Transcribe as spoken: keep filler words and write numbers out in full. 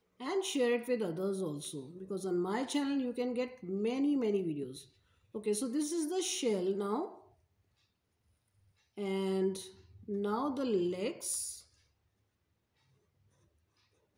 and share it with others also, because on my channel you can get many many videos. Okay, so this is the shell now, and now the legs.